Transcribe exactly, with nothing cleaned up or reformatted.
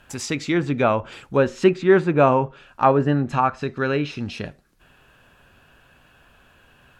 to six years ago was six years ago, I was in a toxic relationship.